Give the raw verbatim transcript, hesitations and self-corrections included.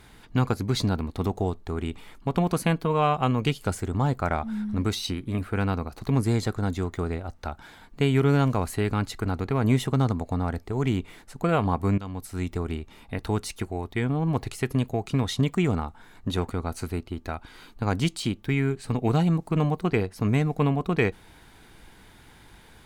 なおかつ物資なども滞っており、もともと戦闘があの激化する前から、うん、あの物資インフラなどがとても脆弱な状況であった。でヨルダン川西岸地区などでは入植なども行われており、そこではまあ分断も続いており、統治機構というのも適切にこう機能しにくいような状況が続いていた。だから自治というそのお題目の下で、その名目の下で